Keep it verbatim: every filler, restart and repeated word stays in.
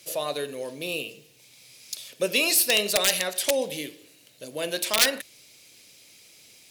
Father nor me. But these things I have told you, that when the time